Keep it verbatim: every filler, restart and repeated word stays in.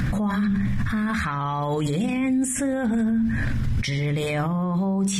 花好颜色，直流